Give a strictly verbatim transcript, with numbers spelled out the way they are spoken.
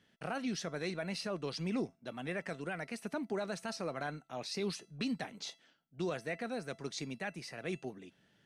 Ràdio Sabadell va néixer el dos mil u, de manera que durant aquesta temporada està celebrant els seus vint anys, dues dècades de proximitat i servei públic.